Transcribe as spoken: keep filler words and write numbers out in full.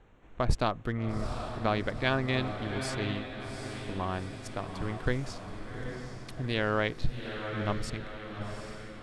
If I start bringing the value back down again, you will see the line start to increase and the error rate and the number sync